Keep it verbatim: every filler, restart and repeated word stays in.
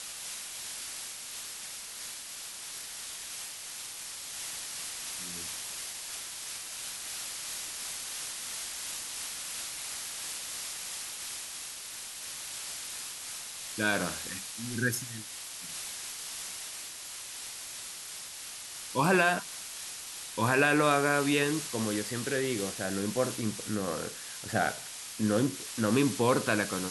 Claro, es muy Resident. Ojalá, ojalá lo haga bien, como yo siempre digo, o sea, no importa, no, o sea, no, im- no me importa la economía.